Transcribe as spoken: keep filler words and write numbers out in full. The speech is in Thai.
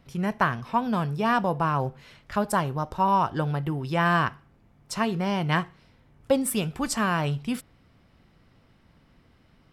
ที่หน้าต่างห้องนอนย่าเบาๆเข้าใจว่าพ่อลงมาดูย่าใช่แน่นะเป็นเสียงผู้ชายที่